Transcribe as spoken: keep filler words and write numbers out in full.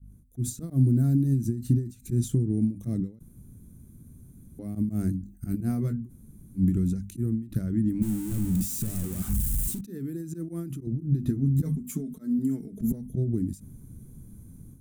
Ku ssaawa munaana ez'ekiro ekikeesa olw'omukaaga w'amaanyi anaabadde okumbiro za kilomita abiri mu nnya buli ssaawa. Kiteeberezebwa nti obudde tebujja kukyuka nnyo okuva ku obwo emisana